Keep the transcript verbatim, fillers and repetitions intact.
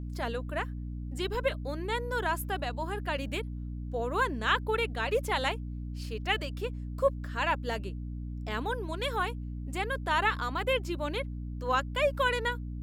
চালকরা যেভাবে অন্যান্য রাস্তা ব্যবহারকারীদের পরোয়া না করে গাড়ি চালায় সেটা দেখে খুব খারাপ লাগে। এমন মনে হয় যেন তারা আমাদের জীবনের তোয়াক্কাই করে না।